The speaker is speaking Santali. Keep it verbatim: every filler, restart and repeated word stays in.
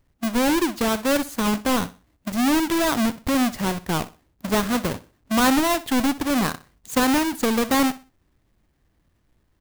गौड़ जागर सावता जीवन रिया मिट्टन झलकाव जहां दो मानवा चुरित रेना सानाम सेलेदान